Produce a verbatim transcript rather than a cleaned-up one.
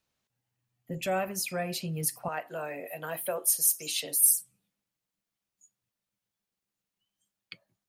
The driver's rating is quite low and I felt suspicious.